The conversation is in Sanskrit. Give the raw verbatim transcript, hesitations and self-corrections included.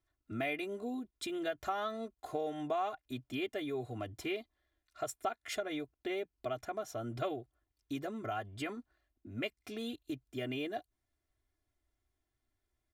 मैडिङ्गु चिंगथाङ्ग्खोम्बा इत्येतयोः मध्ये हस्ताक्षरयुक्ते प्रथमसन्धौ इदं राज्यं मेक्ली इत्यनेन